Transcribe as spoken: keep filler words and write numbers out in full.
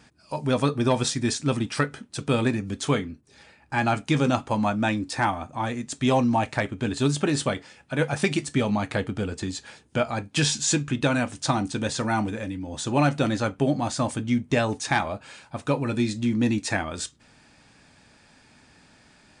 with obviously this lovely trip to Berlin in between. And I've given up on my main tower. I, it's beyond my capabilities. Let's put it this way. I, don't, I think it's beyond my capabilities, but I just simply don't have the time to mess around with it anymore. So what I've done is I've bought myself a new Dell tower. I've got one of these new mini towers.